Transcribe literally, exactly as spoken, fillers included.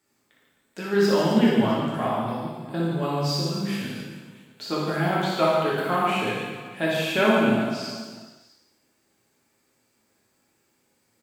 There is only one problem and one solution. So perhaps Doctor Kaushik has shown us